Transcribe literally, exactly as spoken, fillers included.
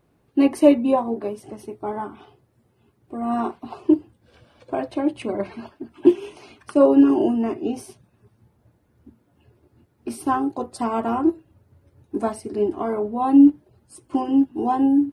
Nag-side view ako guys kasi para para para torture. So, unang-una is isang kutsarang Vaseline or one spoon, one